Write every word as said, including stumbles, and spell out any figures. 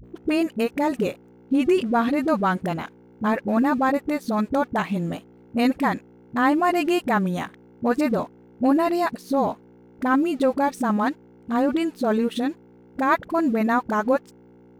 PAN ᱮᱠᱟᱞ ᱜᱮ ᱦᱤᱫᱤᱡ ᱵᱟᱦᱨᱮ ᱫᱚ ᱵᱟᱝ ᱠᱟᱱᱟ ᱟᱨ ᱚᱱᱟ ᱵᱟᱨᱮᱛᱮ ᱥᱚᱱᱛᱚᱨ ᱛᱟᱦᱮᱱ ᱢᱮ, ᱮᱱᱠᱷᱟᱱ ᱟᱭᱢᱟ ᱨᱮᱜᱮᱭ ᱠᱟᱹᱢᱤᱭᱟ ᱚᱡᱮ ᱫᱚ ᱚᱱᱟ ᱨᱮᱭᱟᱜ ᱥᱚ ᱠᱟᱹᱢᱤ ᱡᱚᱜᱟᱲ ᱥᱟᱢᱟᱱ, ᱟᱭᱳᱰᱤᱱ ᱥᱚᱞᱤᱭᱩᱥᱚᱱ, ᱠᱟᱴᱷ ᱠᱷᱚᱱ ᱵᱮᱱᱟᱣ ᱠᱟᱜᱚᱡᱽ